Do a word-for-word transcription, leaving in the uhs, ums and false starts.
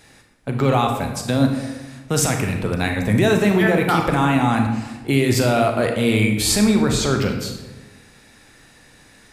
a good offense. No, let's not get into the Niner thing. The other thing we got to keep an eye on is uh, a, a semi-resurgence